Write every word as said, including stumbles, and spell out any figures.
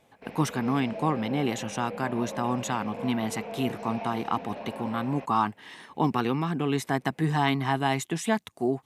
Koska noin kolme neljäsosaa kaduista on saanut nimensä kirkon tai apottikunnan mukaan, on paljon mahdollista, että pyhäin häväistys jatkuu